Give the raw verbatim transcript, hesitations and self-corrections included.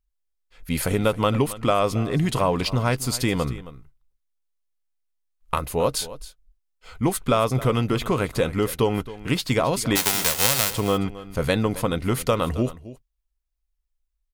Wie verhindert man Luftblasen in hydraulischen Heizsystemen? Antwort: Luftblasen können durch korrekte Entlüftung, richtige Auslegung der Rohrleitungen, Verwendung von Entlüftern an Hoch